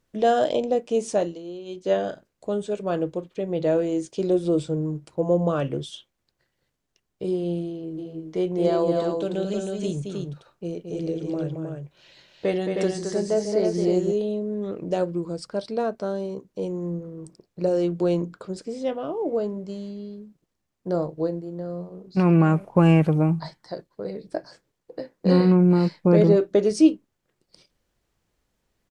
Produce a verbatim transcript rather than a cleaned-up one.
La en la que sale ella con su hermano por primera vez, que los dos son como malos. Eh, tenía otro tono distinto, eh, el hermano. Pero entonces en la serie de mm, La Bruja Escarlata, en, en la de Wendy, ¿cómo es que se llamaba? Wendy. No, Wendy no No se me llama. acuerdo. Ay, ¿te acuerdas? No, no me acuerdo. Pero, pero sí,